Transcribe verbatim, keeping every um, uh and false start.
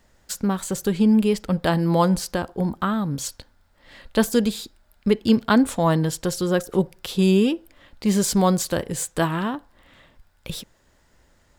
machst, dass du hingehst und dein Monster umarmst. Dass du dich mit ihm anfreundest, dass du sagst, okay, dieses Monster ist da, ich